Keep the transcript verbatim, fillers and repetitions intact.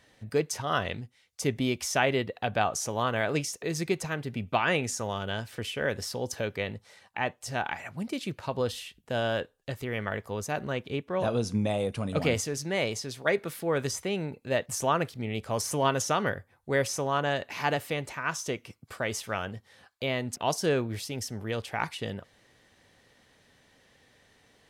good time to be excited about Solana, or at least it's a good time to be buying Solana for sure, the Sol token. At uh, when did you publish the Ethereum article? Was that in like April? That was May of twenty twenty. Okay, so it's May. So it's right before this thing that the Solana community calls Solana Summer, where Solana had a fantastic price run. And also we're seeing some real traction.